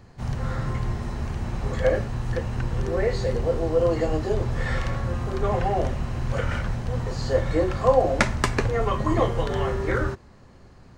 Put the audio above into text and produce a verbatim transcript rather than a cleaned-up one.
Okay. Wait a second. What, what are we going to do? We go home. Wait a second. Home? Yeah, look, we don't belong here.